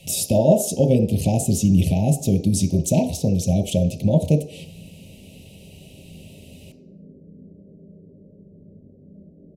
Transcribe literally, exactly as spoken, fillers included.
Das, auch wenn der Käser seine Käse zweitausendsechs, die er selbstständig gemacht hat,